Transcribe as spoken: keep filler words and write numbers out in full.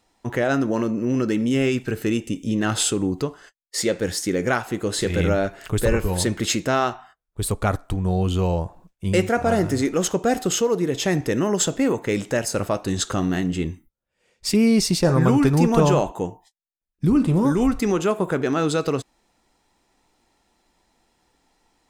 Monkey Island uno, uno dei miei preferiti in assoluto, sia per stile grafico sia sì, per, per proprio, semplicità, questo cartunoso in... E tra parentesi l'ho scoperto solo di recente, non lo sapevo che il terzo era fatto in Scum Engine. Sì sì sì, hanno l'ultimo mantenuto... gioco l'ultimo? l'ultimo gioco che abbia mai usato lo